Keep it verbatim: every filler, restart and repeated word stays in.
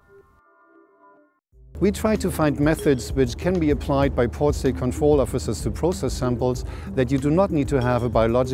We try to find methods which can be applied by port state control officers to process samples that you do not need to have a biological